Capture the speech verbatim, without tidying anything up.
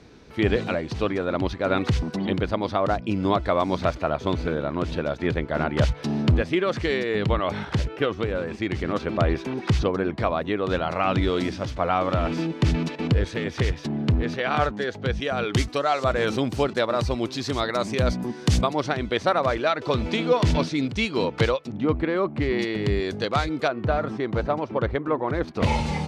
refiere a la historia de la música dance. Empezamos ahora y no acabamos hasta las once de la noche, las diez en Canarias. Deciros que, bueno, ¿qué os voy a decir que no sepáis sobre el caballero de la radio y esas palabras? Ese, ese, ese arte especial. Víctor Álvarez, un fuerte abrazo, muchísimas gracias. Vamos a empezar a bailar contigo o sin tigo, pero yo creo que te va a encantar si empezamos, por ejemplo, con esto.